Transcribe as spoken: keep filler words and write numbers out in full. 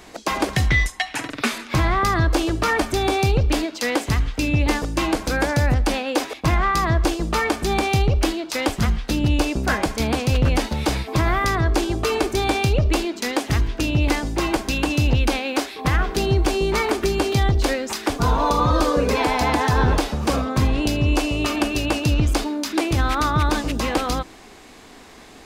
Happy birthday, Beatrice. Happy, happy birthday. Happy birthday, Beatrice. Happy birthday. Happy B-Day, Beatrice. Happy, happy B-Day. Happy B-Day, Beatrice. Oh yeah. Feliz cumpleaños.